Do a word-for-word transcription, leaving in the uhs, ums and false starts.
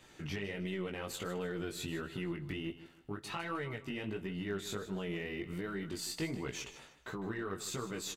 J M U announced earlier this year he would be retiring at the end of the year, certainly a very distinguished career of service.